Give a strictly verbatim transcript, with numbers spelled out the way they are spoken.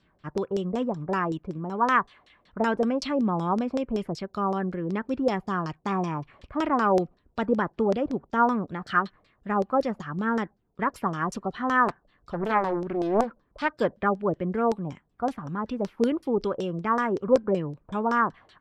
ตัวเองได้อย่างไรถึงแม้ว่าเราจะไม่ใช่หมอไม่ใช่เภสัชกรหรือนักวิทยาศาสตร์แต่ถ้าเราปฏิบัติตัวได้ถูกต้องนะคะเราก็จะสามารถรักษาสุขภาพของเราหรือถ้าเกิดเราป่วยเป็นโรคเนี่ยก็สามารถที่จะฟื้นฟูตัวเองได้รวดเร็วเพราะว่า